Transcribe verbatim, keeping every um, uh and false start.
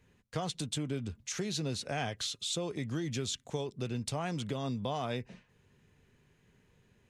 constituted treasonous acts so egregious, quote, that in times gone by